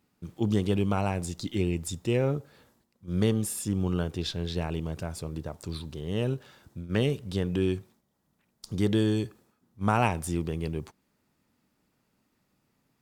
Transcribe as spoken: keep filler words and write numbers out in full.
ou bien il y a de maladies qui héréditaires, même si mon l'ont changé alimentation, il a toujours gagné, mais il y a de il y a de maladies ou bien il y a de